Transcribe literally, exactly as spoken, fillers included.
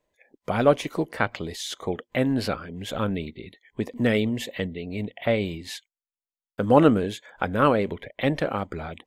Biological catalysts called enzymes are needed with names ending in A's. The monomers are now able to enter our blood